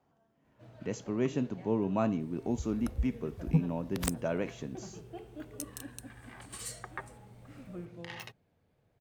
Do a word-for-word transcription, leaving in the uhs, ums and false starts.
Desperation to borrow money will also lead people to ignore the new directions.